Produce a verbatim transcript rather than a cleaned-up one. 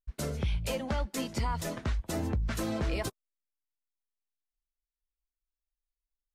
It will be tough. If